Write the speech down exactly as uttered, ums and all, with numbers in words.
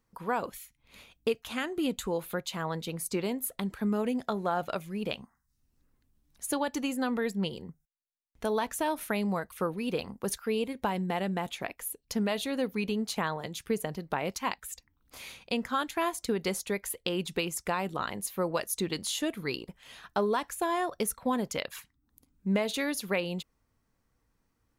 growth. It can be a tool for challenging students and promoting a love of reading. So what do these numbers mean? The Lexile framework for reading was created by Metametrics to measure the reading challenge presented by a text. In contrast to a district's age-based guidelines for what students should read, a Lexile is quantitative. Measures range